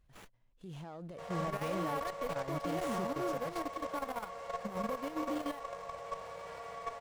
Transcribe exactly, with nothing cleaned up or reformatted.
He held that he had very liked quarantine secrets of it.